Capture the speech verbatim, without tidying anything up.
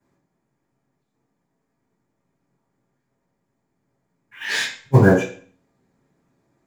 そうです。